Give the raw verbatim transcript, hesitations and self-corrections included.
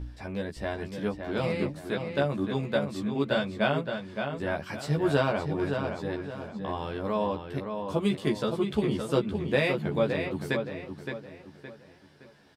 작년에 제안을 드렸고요. 녹색당, 노동당, 진보당이랑 이제 같이 해보자라고 해서 이제 어, 여러 테, 커뮤니케이션 소통이 있었는데 결과적으로 녹색 녹색